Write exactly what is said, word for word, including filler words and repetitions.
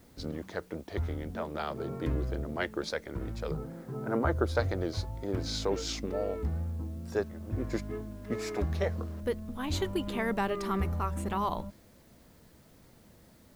And you kept them ticking until now they'd be within a microsecond of each other. And a microsecond is, is so small that you just, you just don't care. But why should we care about atomic clocks at all?